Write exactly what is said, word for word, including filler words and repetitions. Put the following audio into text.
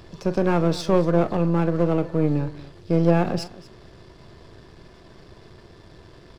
Tot anava sobre el marbre de la cuina i allà es